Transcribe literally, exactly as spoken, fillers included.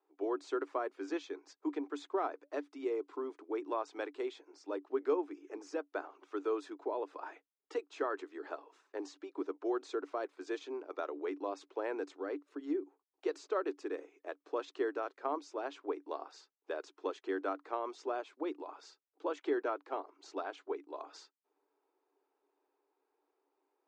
board-certified physicians who can prescribe F D A-approved weight loss medications like Wegovy and Zepbound for those who qualify. Take charge of your health and speak with a board-certified physician about a weight loss plan that's right for you. Get started today at plushcare.com slash weight loss. That's plushcare.com slash weight loss. plushcare.com slash weight loss.